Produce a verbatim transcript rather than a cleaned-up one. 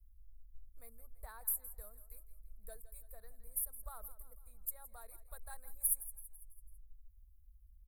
ਮੈਨੂੰ tax return 'ਤੇ ਗ਼ਲਤੀ ਕਰਨ ਦੇ ਸੰਭਾਵਿਤ ਨਤੀਜਿਆਂ ਬਾਰੇ ਪਤਾ ਨਹੀਂ ਸੀ।